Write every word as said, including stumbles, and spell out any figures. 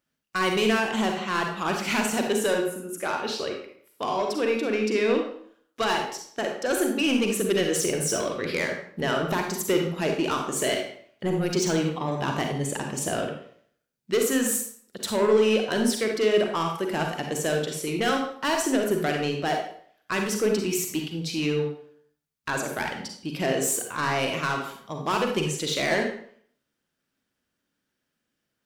I may not have had podcast episodes since, gosh, like fall twenty twenty-two, but that doesn't mean things have been at a standstill over here. No, in fact, it's been quite the opposite. And I'm going to tell you all about that in this episode. This is a totally unscripted, off-the-cuff episode, just so you know. I have some notes in front of me, but I'm just going to be speaking to you as a friend because I have a lot of things to share.